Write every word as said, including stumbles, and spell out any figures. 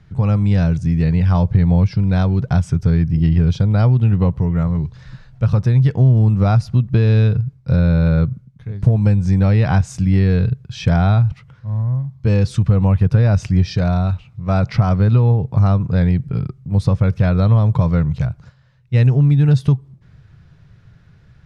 کنم میارزید، یعنی هواپیماشون نبود، اسستای دیگه که داشتن نبود، اون ریوارد پروگرامه بود، به خاطر اینکه اون وصل بود به پمپ بنزینای اصلی شهر، آه. به سوپرمارکت های اصلی شهر و ترافل رو هم، یعنی مسافرت کردن رو هم کاور میکرد. یعنی اون میدونست تو